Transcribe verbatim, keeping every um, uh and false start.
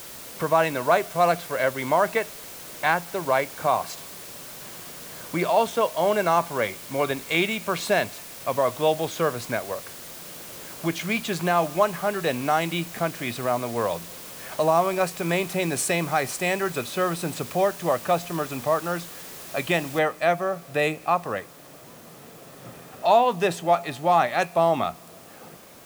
providing the right products for every market at the right cost. We also own and operate more than eighty percent of our global service network, which reaches now one hundred ninety countries around the world, allowing us to maintain the same high standards of service and support to our customers and partners, again, wherever they operate. All of this is why, at Bauma,